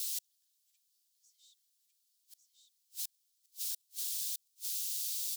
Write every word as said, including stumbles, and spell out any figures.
position, position.